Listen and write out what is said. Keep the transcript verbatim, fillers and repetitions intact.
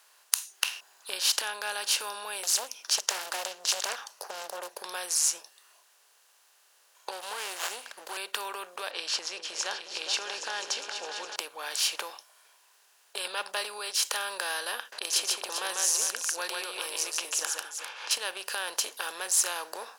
Ekitangaala ky'omwezi kitangalijjira kungulu ku mazzi. Omwezi gwetooloddwa ekizikiza ekyoleka nti obudde bwa kiro. Emabbali w'ekitangaala ekiri ku mazzi waliyo enzikiza. Kirabika nti amazzi ago